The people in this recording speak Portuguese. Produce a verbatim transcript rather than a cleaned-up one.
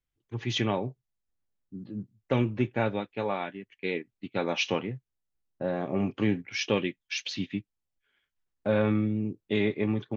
profissional de- tão dedicado àquela área, porque é dedicado à história, ah, a um período histórico específico, hum, é, é muito